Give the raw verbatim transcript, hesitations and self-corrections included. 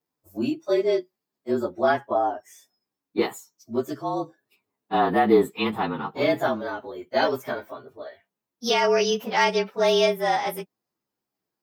we played it, it was a black box. Yes. What's it called? Uh, that is Anti-Monopoly. Anti-Monopoly. That was kind of fun to play. Yeah, where you could either play as a as a